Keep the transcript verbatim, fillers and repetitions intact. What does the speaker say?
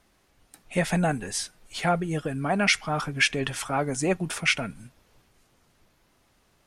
Herr Fernandes, ich habe Ihre in meiner Sprache gestellte Frage sehr gut verstanden.